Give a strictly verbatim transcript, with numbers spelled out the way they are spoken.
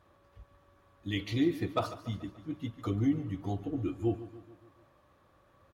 Les Clées fait partie des petites communes du canton de Vaud.